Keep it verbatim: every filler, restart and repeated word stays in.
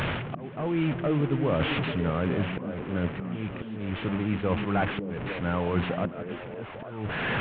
Are, are we over the worst? You know, is, you know, can we, can we sort of ease off, relax a bit now, or is it,